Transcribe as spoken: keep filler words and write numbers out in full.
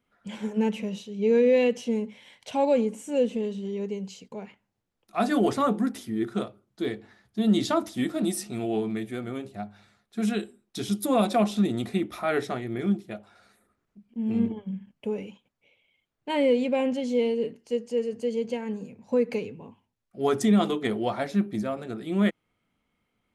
那确实一个月请超过一次，确实有点奇怪。而且我上的不是体育课，对，就是你上体育课你请我没觉得没问题啊，就是只是坐到教室里你可以趴着上也没问题啊。嗯，嗯，对。那也一般这些这这这这些假你会给吗？我尽量都给，我还是比较那个的，因为